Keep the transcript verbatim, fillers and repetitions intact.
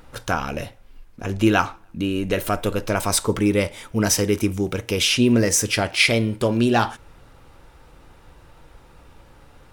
mortale, al di là di, del fatto che te la fa scoprire una serie tv, perché Shameless c'ha centomila